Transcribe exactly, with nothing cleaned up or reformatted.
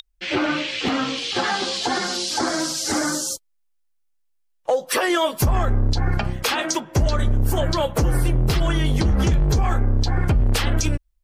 Okay, I'm turned. At the party, float on pussy boy, and you get burnt.